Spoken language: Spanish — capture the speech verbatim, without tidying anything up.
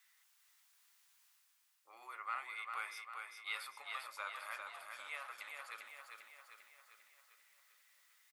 Uh, hermano, y pues, y pues, y eso como es, o sea, traer energía, no tiene que hacer.